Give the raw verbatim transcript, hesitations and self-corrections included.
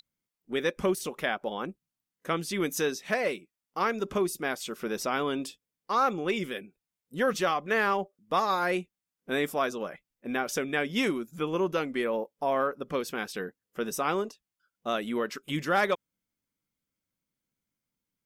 with a postal cap on, comes to you and says, hey, I'm the postmaster for this island. I'm leaving. Your job now. Bye. And then he flies away. And now, so now you, the little dung beetle, are the postmaster for this island. Uh, you are, you drag